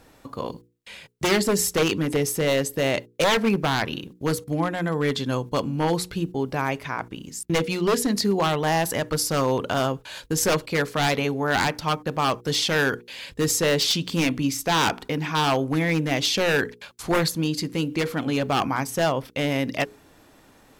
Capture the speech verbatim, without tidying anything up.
There's a statement that says that everybody was born an original, but most people die copies. And if you listen to our last episode of the Self-Care Friday, where I talked about the shirt that says she can't be stopped, and how wearing that shirt forced me to think differently about myself. And at